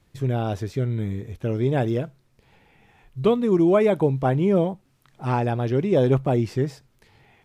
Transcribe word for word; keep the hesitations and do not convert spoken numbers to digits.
Es una sesión eh, extraordinaria, donde Uruguay acompañó a la mayoría de los países